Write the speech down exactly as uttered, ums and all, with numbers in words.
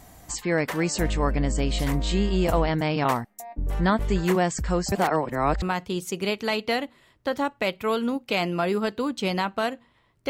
Atmospheric Research Organization (GEOMAR), not the U S Coast Guard. માંથી cigarette lighter તથા પેટ્રોલનું can મળ્યું હતું, જેના પર